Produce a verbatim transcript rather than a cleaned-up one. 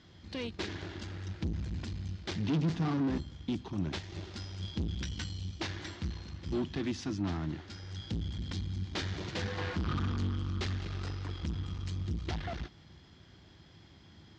Tri. Digitalne ikone. Putevi saznanja.